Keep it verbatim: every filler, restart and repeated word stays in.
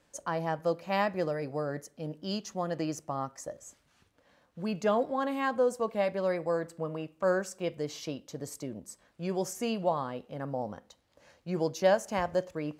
I have vocabulary words in each one of these boxes. We don't want to have those vocabulary words when we first give this sheet to the students. You will see why in a moment. You will just have the three